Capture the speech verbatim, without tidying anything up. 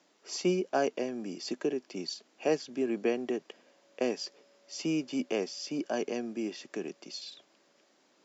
C I M B Securities has been rebranded as C G S C I M B Securities.